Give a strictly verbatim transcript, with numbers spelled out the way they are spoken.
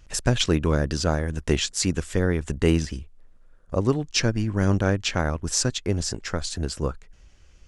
Especially do I desire that they should see the Fairy of the Daisy, a little chubby, round-eyed child with such innocent trust in his look.